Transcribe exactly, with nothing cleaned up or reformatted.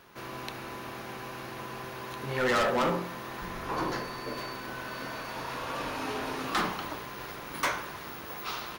And here we are at one.